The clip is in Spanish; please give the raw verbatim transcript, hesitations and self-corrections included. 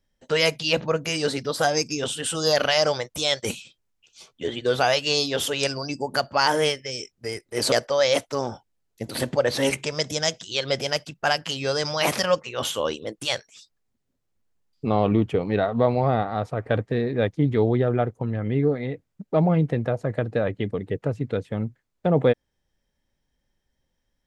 Estoy aquí es porque Diosito sabe que yo soy su guerrero, ¿me entiendes? Diosito sabe que yo soy el único capaz de, de, de, de hacer todo esto. Entonces por eso es el que me tiene aquí. Él me tiene aquí para que yo demuestre lo que yo soy, ¿me entiendes? No, Lucho, mira, vamos a, a sacarte de aquí. Yo voy a hablar con mi amigo y vamos a intentar sacarte de aquí porque esta situación ya no puede